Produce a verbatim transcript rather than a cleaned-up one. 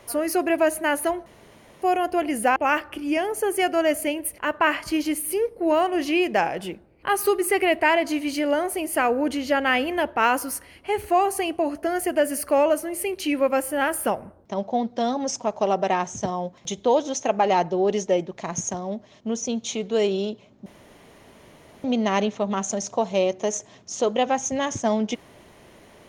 Ações sobre a vacinação foram atualizadas para crianças e adolescentes a partir de cinco anos de idade. A subsecretária de Vigilância em Saúde, Janaína Passos, reforça a importância das escolas no incentivo à vacinação. Então, contamos com a colaboração de todos os trabalhadores da educação, no sentido aí de disseminar informações corretas sobre a vacinação de